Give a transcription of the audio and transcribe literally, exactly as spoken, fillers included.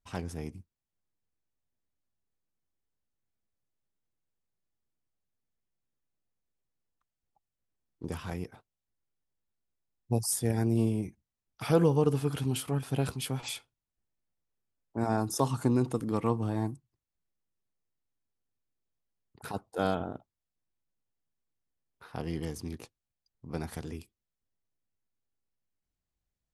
حاجة زي دي. دي حقيقة. بس يعني حلوة برضه فكرة مشروع الفراخ، مش وحشة. يعني أنصحك إن أنت تجربها يعني. حتى. حبيبي يا زميلي. ربنا يخليك.